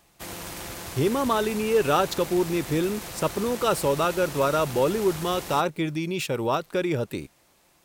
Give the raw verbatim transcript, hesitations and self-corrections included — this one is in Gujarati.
હેમા માલિનીએ રાજ કપૂરની ફિલ્મ 'સપનોં કા સોદાગર' દ્વારા બોલિવૂડમાં કારકિર્દીની શરૂઆત કરી હતી.